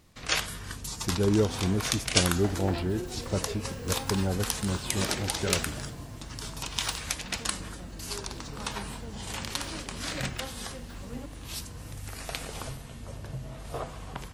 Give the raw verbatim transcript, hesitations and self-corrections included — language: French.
C'est d'ailleurs son assistant Legranger qui pratique la première vaccination anti-rabies.